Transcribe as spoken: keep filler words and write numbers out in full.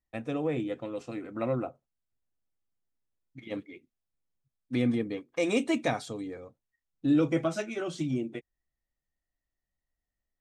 La gente lo veía con los oídos, bla, bla, bla. Bien, bien. Bien, bien, bien. En este caso, viejo, lo que pasa aquí es lo siguiente.